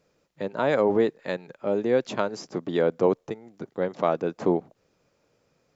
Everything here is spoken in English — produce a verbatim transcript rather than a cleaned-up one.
and I await an earlier chance to be a doting grandfather too